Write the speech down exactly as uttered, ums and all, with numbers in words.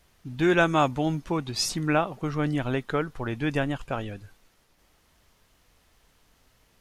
Deux lamas Bonpo de Simla rejoignirent l'école pour les deux dernières périodes.